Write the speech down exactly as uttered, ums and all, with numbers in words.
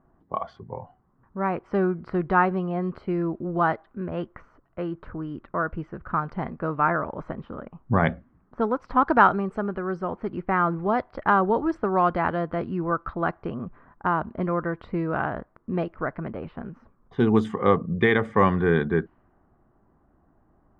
possible. Right. So so diving into what makes a tweet or a piece of content go viral, essentially. Right. So let's talk about, I mean, some of the results that you found. What uh, what was the raw data that you were collecting uh, in order to uh, make recommendations? So it was uh, data from the, the